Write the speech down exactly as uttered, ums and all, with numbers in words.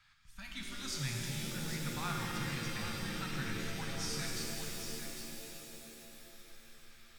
Thank you for listening to You Can Read the Bible. Today is day three hundred forty-six.